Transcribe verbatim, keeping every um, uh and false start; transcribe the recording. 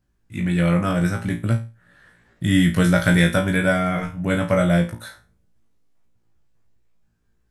y me llevaron a ver esa película. Y pues la calidad también era buena para la época.